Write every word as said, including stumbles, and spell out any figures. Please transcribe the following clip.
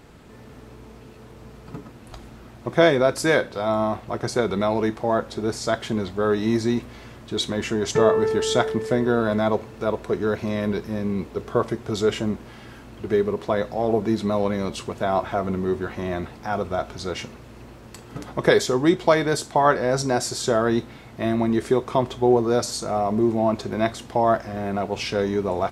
Okay, that's it. Uh, like I said, the melody part to this section is very easy. Just make sure you start with your second finger, and that'll that'll put your hand in the perfect position to be able to play all of these melody notes without having to move your hand out of that position. Okay, so replay this part as necessary, and when you feel comfortable with this, uh, move on to the next part, and I will show you the left